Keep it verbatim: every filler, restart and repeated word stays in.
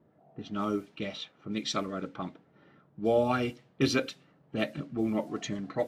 There's no gas from the accelerator pump. Why is it that it will not return properly?